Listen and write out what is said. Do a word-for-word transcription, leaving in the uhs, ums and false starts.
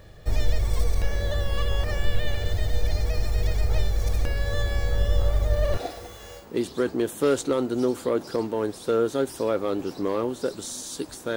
He's bred me a first London North Road Combine Thurso, five hundred miles. That was six thousand.